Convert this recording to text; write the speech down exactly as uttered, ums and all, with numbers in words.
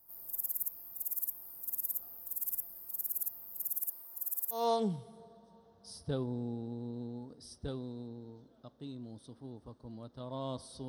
استووا استووا أقيموا صفوفكم وتراصوا